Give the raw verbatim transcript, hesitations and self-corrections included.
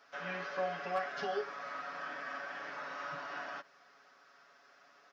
You from Blackpool?